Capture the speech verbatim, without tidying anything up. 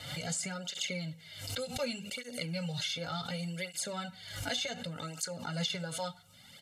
asiam chachin tu point thil enge mo shia a in rin chuan a hriat tur ang chu ala shilava